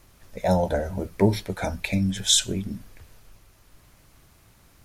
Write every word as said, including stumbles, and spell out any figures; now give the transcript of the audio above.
The Eldar would both become kings of Sweden.